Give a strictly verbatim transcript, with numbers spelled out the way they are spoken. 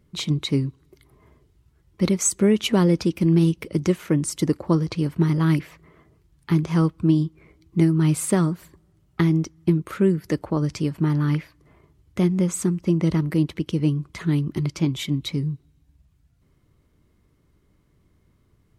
to. But if spirituality can make a difference to the quality of my life and help me know myself and improve the quality of my life, then there's something that I'm going to be giving time and attention to.